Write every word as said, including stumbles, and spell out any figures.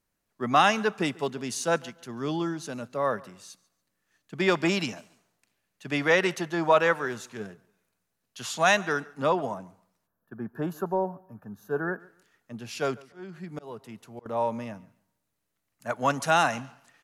Remind the people to be subject to rulers and authorities, to be obedient, to be ready to do whatever is good, to slander no one, to be peaceable and considerate, and to show true humility toward all men. At one time,